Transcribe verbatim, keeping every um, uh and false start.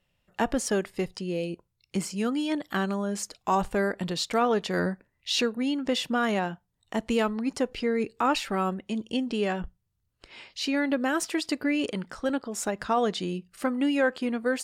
Episode fifty-eight is Jungian analyst, author, and astrologer Shireen Vishmaya at the Amrita Puri Ashram in India. She earned a master's degree in clinical psychology from New York University